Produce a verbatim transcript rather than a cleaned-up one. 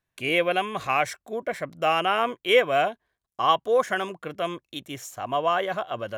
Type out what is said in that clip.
केवलं हाश्कूटशब्दानाम् एव आपोषणं कृतम् इति समवायः अवदत्।